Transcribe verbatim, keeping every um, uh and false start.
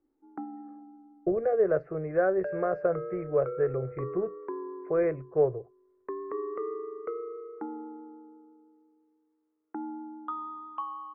Una de las unidades más antiguas de longitud fue el codo.